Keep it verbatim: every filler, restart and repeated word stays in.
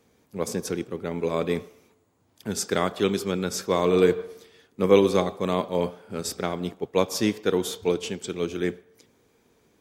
vlastně celý program vlády zkrátil. My jsme dnes schválili novelu zákona o správních poplatcích, kterou společně předložili